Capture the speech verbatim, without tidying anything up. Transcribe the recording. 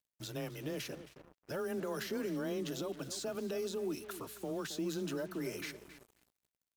and ammunition, their indoor shooting range is open seven days a week for Four Seasons Recreation.